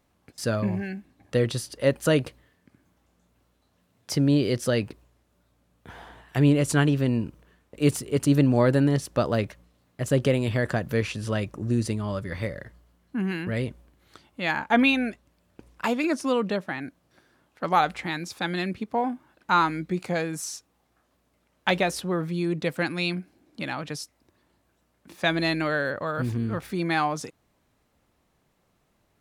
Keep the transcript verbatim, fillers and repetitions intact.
So mm-hmm. they're just, it's like, to me, it's like, I mean, it's not even, it's it's even more than this, but like, it's like getting a haircut versus like losing all of your hair, mm-hmm. right? Yeah. I mean, I think it's a little different for a lot of trans feminine people um, because I guess we're viewed differently, you know, just feminine or or, mm-hmm. or females.